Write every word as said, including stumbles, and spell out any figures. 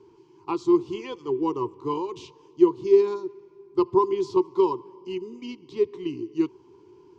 As you hear the word of God, you hear the promise of God. Immediately you